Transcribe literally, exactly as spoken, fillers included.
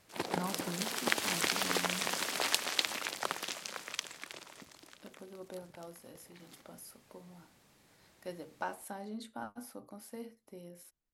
Nossa, muito difícil. Depois eu vou perguntar ao Zé se a gente passou por lá. Quer dizer, passar a gente passou, com certeza.